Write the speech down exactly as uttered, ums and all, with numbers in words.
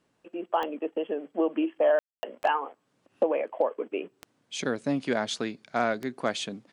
these binding decisions will be fair and balanced the way a court would be. Sure. Thank you, Ashley. Uh, good question.